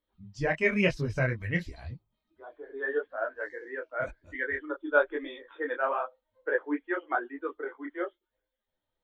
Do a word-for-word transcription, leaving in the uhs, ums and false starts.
Ya querrías tú estar en Venecia, ¿eh? Ya querría yo estar, ya querría estar. Fíjate, es una ciudad que me generaba prejuicios, malditos prejuicios,